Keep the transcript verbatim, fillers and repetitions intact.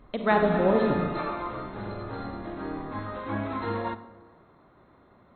It rather bores him.